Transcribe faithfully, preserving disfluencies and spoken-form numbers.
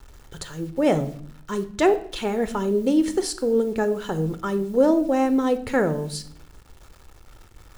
But I will. I don't care if I leave the school and go home. I will wear my curls."